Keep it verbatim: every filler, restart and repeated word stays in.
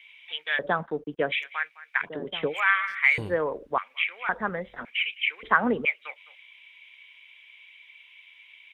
您的丈夫比较喜欢打足球啊，还是网球啊？他们想去球场里面做。